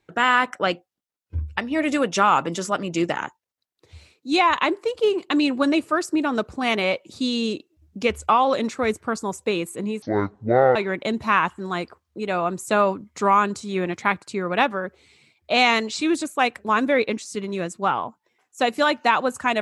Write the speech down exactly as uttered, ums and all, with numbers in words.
back. Like, I'm here to do a job and just let me do that. Yeah, I'm thinking, I mean, when they first meet on the planet, he gets all in Troy's personal space and he's like, wow, you're an empath and like, you know, I'm so drawn to you and attracted to you or whatever. And she was just like, well, I'm very interested in you as well. So I feel like that was kind of